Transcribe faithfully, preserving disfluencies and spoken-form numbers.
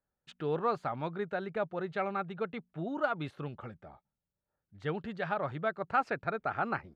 ଷ୍ଟୋରର ସାମଗ୍ରୀ ତାଲିକା ପରିଚାଳନା ଦିଗଟି ପୂରା ବିଶୃଙ୍ଖଳିତ। ଯେଉଁଠି ଯାହା ରହିବା କଥା ସେଠାରେ ତାହା ନାହିଁ।